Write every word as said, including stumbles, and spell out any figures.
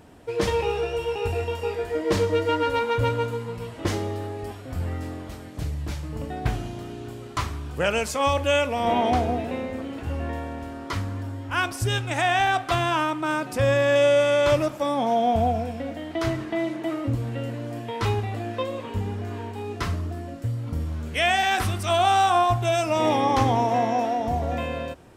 Well, it's all day long I'm sitting here by my telephone, yes, it's all day long